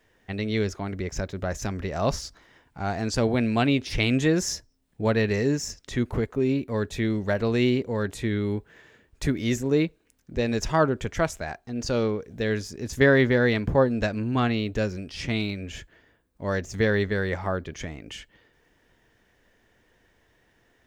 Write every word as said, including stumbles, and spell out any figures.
handing you is going to be accepted by somebody else. Uh, and so when money changes what it is too quickly or too readily or too too easily, then it's harder to trust that. And so there's it's very, very important that money doesn't change, or it's very, very hard to change.